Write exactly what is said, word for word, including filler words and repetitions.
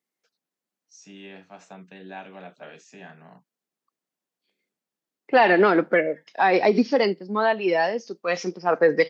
Sí, es bastante largo la travesía, ¿no? Claro, no, no, pero hay, hay diferentes modalidades. Tú puedes empezar desde